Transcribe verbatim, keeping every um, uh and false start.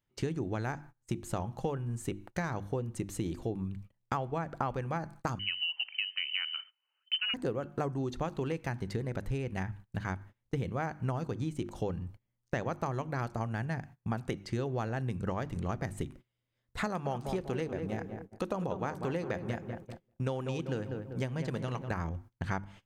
เชื้ออยู่วันละสิบสองคนสิบเก้าคนสิบสี่คนเอาว่าเอาเป็นว่าต่ำถ้าเกิดว่าเราดูเฉพาะตัวเลขการติดเชื้อในประเทศนะนะครับจะเห็นว่าน้อยกว่ายี่สิบคนแต่ว่าตอนล็อกดาวน์ตอนนั้นน่ะมันติดเชื้อวันละหนึ่งร้อยถึงหนึ่งร้อยแปดสิบถ้าเรามองเทียบตัวเลขแบบเนี้ยก็ต้องบอกว่าตัวเลขแบบเนี้ย no need เลยยังไม่จำเป็นต้องล็อกดาวน์นะครับ